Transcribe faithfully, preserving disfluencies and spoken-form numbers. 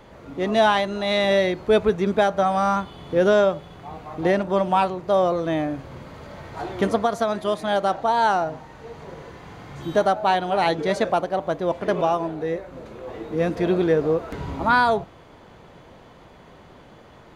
ఎన్ని ఆయన్ని ఇప్పుడు ఎప్పుడు దింపేద్దామా, ఏదో లేనిపోని మాటలతో వాళ్ళని కించపరచామని చూస్తున్నాయి తప్ప ఇంతే తప్ప ఆయన కూడా ఆయన చేసే పథకాలు ప్రతి ఒక్కటే బాగుంది, ఏం తిరుగులేదు అమ్మా.